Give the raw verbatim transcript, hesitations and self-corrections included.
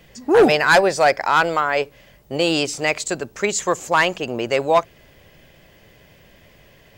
Ooh. I mean, I was like on my knees next to the priests were flanking me. They walked